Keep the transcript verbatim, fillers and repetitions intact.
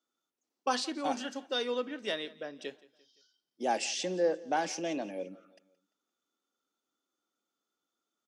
Başka bir oyuncuyla çok daha iyi olabilirdi yani bence. Ya şimdi ben şuna inanıyorum.